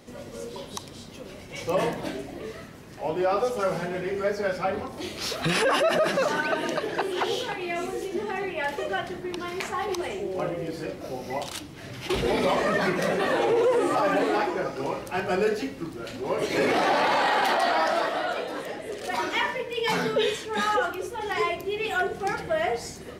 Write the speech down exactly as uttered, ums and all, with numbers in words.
So, all the others have handed in. Where's your assignment? Sorry, I was in a hurry. I forgot to bring my assignment. What did you say? For what? I don't like that word. I'm allergic to that word. But everything I do is wrong. It's not like I did it on purpose.